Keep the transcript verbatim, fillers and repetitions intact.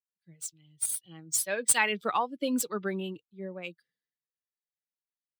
Christmas. And I'm so excited for all the things that we're bringing your way